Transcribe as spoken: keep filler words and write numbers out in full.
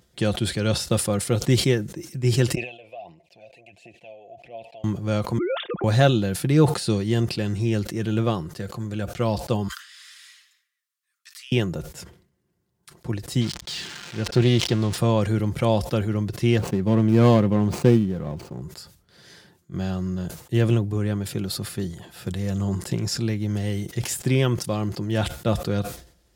att du ska rösta för, för att det är helt, det är helt irrelevant. Och jag tänker inte sitta och, och prata om vad jag kommer rösta på heller, för det är också egentligen helt irrelevant. Jag kommer vilja prata om beteendet, politik, retoriken de för, hur de pratar, hur de beter sig, vad de gör och vad de säger och allt sånt. Men jag vill nog börja med filosofi, för det är någonting som ligger mig extremt varmt om hjärtat, och jag